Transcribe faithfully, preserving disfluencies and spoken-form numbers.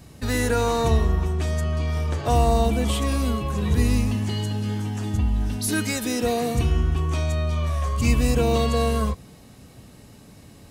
It all, all that you can be. So give it all, give it all up.